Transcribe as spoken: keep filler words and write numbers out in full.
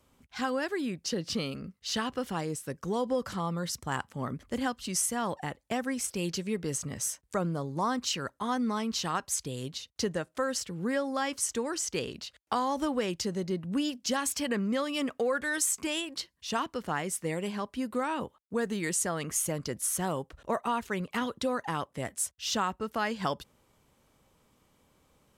However you cha-ching, Shopify is the global commerce platform that helps you sell at every stage of your business. From the launch your online shop stage to the first real-life store stage, all the way to the did we just hit a million orders stage. Shopify's there to help you grow. Whether you're selling scented soap or offering outdoor outfits, Shopify helps.